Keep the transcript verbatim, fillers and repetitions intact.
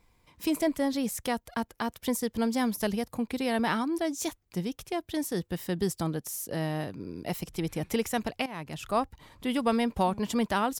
Finns det inte en risk att, att, att principen om jämställdhet konkurrerar med andra jätteviktiga principer för biståndets eh, effektivitet? Till exempel ägarskap. Du jobbar med en partner som inte alls